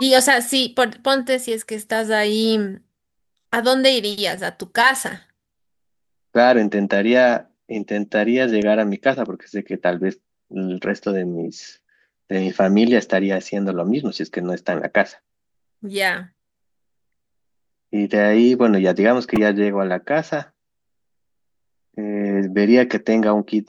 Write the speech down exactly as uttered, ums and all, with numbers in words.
Y, o sea, sí, por- ponte si es que estás ahí, ¿a dónde irías? ¿A tu casa? Claro, intentaría, intentaría llegar a mi casa porque sé que tal vez el resto de mis, de mi familia estaría haciendo lo mismo si es que no está en la casa. Ya. Y de ahí, bueno, ya digamos que ya llego a la casa, eh, vería que tenga un kit